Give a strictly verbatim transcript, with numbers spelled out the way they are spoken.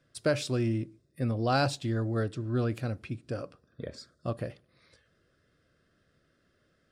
especially in the last year where it's really kind of peaked up. Yes. Okay.